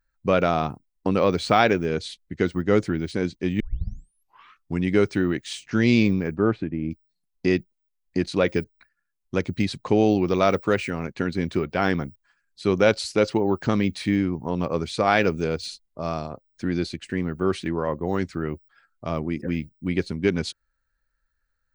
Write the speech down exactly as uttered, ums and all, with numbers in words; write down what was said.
But uh, on the other side of this, because we go through this, as, as you, when you go through extreme adversity, it it's like a like a piece of coal with a lot of pressure on it turns into a diamond. So that's that's what we're coming to on the other side of this. Uh, through this extreme adversity we're all going through, uh, we yeah. we we get some goodness.